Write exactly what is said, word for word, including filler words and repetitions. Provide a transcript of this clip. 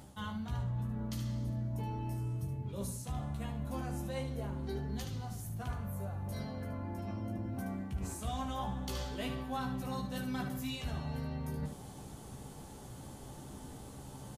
Mamma, lo so che è ancora sveglia nella stanza, sono le quattro del mattino.